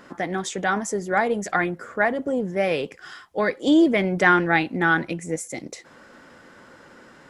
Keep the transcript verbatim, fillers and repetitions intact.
that Nostradamus's writings are incredibly vague or even downright non-existent.